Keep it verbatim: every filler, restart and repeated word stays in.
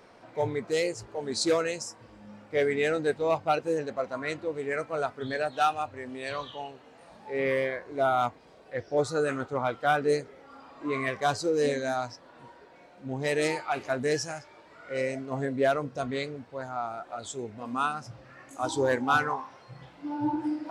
Comités, comisiones que vinieron de todas partes del departamento, vinieron con las primeras damas, vinieron con eh, las esposas de nuestros alcaldes y en el caso de las mujeres alcaldesas eh, nos enviaron también pues, a, a sus mamás, a sus hermanos.